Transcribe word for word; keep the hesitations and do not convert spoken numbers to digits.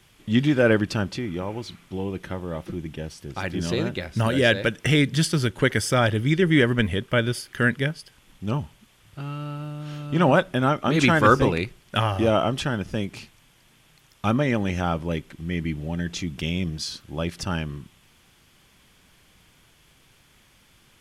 You do that every time, too. You always blow the cover off who the guest is. I do, do you know say that? the guest. Not yet, but hey, just as a quick aside, have either of you ever been hit by this current guest? No. Uh, you know what? And I, I'm maybe trying verbally. to think. Uh, yeah, I'm trying to think. I may only have like maybe one or two games lifetime.